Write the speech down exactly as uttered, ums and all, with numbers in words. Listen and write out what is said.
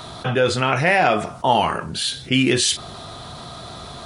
God does not have arms. He is